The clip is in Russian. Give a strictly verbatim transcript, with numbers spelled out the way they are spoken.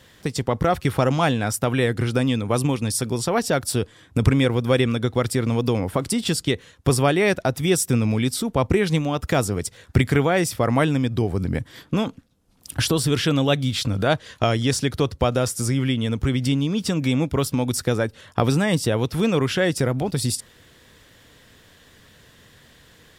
Эти поправки, формально оставляя гражданину возможность согласовать акцию, например, во дворе многоквартирного дома, фактически позволяет ответственному лицу по-прежнему отказывать, прикрываясь формальными доводами. Ну, что совершенно логично, да? Если кто-то подаст заявление на проведение митинга, ему просто могут сказать: а вы знаете, а вот вы нарушаете работу системы.